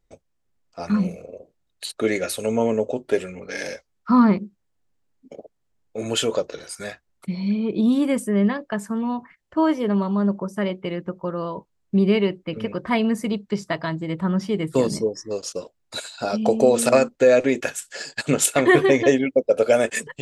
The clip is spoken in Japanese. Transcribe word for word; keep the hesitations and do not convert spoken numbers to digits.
あの、はい。作りがそのまま残ってるので、はい。面白かったですね。えー、いいですね。なんかその当時のまま残されてるところを見れるって結構うん。タイムスリップした感じで楽しいですよね。そうそうそうそう。えあ、ここを触ー、って歩いたあの侍がいるのかとかね、